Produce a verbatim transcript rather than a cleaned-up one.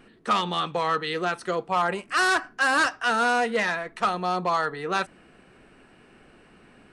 Come on, Barbie, let's go party. Ah, ah, ah, yeah. Come on, Barbie, let's...